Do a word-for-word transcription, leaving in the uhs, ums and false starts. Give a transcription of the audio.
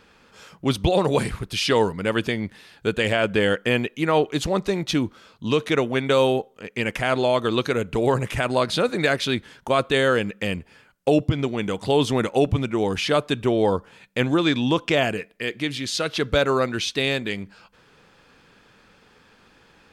was blown away with the showroom and everything that they had there. And, you know, it's one thing to look at a window in a catalog or look at a door in a catalog. It's another thing to actually go out there and, and open the window, close the window, open the door, shut the door, and really look at it. It gives you such a better understanding.